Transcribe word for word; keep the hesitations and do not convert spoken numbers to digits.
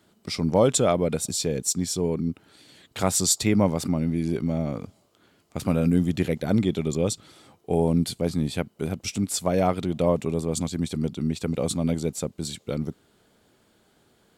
schon wollte, aber das ist ja jetzt nicht so ein krasses Thema, was man irgendwie immer, was man dann irgendwie direkt angeht oder sowas. Und weiß nicht, ich hab, es hat bestimmt zwei Jahre gedauert oder sowas, nachdem ich damit, mich damit auseinandergesetzt habe, bis ich dann wirklich